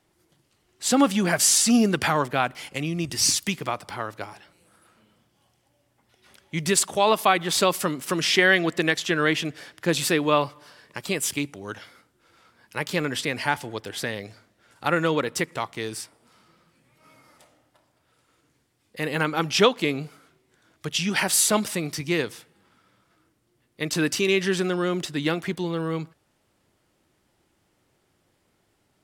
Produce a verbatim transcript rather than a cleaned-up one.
Some of you have seen the power of God, and you need to speak about the power of God. You disqualified yourself from, from sharing with the next generation because you say, well, I can't skateboard, and I can't understand half of what they're saying. I don't know what a TikTok is. And, and I'm, I'm joking, but you have something to give. And to the teenagers in the room, to the young people in the room,